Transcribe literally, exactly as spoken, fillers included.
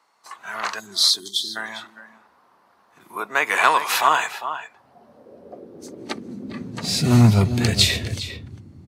Narrow down the search area. It would make a hell of a find. Son of a bitch.